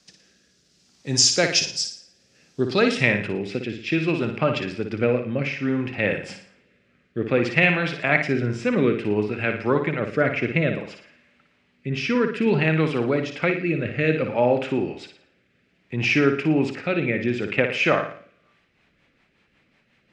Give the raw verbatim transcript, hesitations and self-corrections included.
Inspections. Replace hand tools such as chisels and punches that develop mushroomed heads. Replace hammers, axes, and similar tools that have broken or fractured handles. Ensure tool handles are wedged tightly in the head of all tools. Ensure tools' cutting edges are kept sharp.